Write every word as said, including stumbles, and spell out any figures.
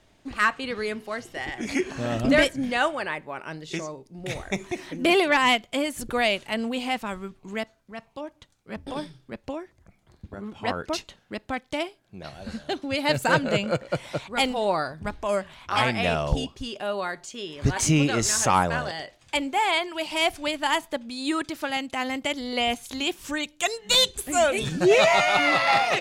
I'm happy to reinforce that. Uh-huh. There's no one I'd want on the show it's more. Billy Riot is great, and we have a rep- report, report, report, report, report. No, I don't know. We have something. Rapport, rapport. I know. R A P P O R T. The T is silent. And then we have with us the beautiful and talented Leslie freaking Dixon. Yeah!